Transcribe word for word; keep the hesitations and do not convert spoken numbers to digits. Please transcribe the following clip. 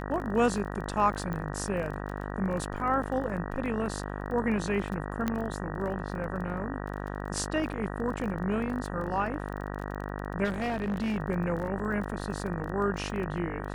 What was it the Toxin had said? The most powerful and pitiless organization of criminals the world has ever known? The stake a fortune of millions, her life? There had indeed been no overemphasis in the words she had used.